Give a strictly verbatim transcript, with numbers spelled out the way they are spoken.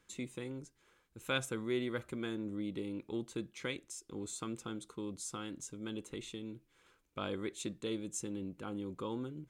two things. The first, I really recommend reading Altered Traits, or sometimes called Science of Meditation, by Richard Davidson and Daniel Goleman.